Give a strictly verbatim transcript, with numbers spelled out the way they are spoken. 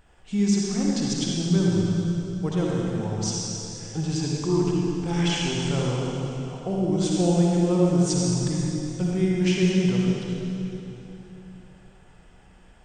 He is apprenticed to the miller, whatever it was, and is a good, bashful fellow, always falling in love with somebody and being ashamed of it.